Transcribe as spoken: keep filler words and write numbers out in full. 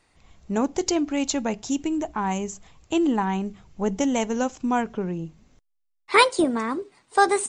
Note the temperature by keeping the eyes in line with the level of mercury. Thank you, ma'am, for this